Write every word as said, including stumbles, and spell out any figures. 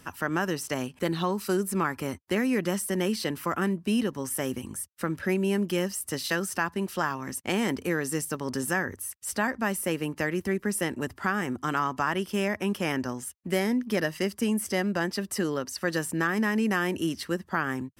For Mother's Day, then Whole Foods Market. They're your destination for unbeatable savings. From premium gifts to show-stopping flowers and irresistible desserts. Start by saving thirty-three percent with Prime on all body care and candles. Then get a fifteen-stem bunch of tulips for just nine ninety-nine each with Prime.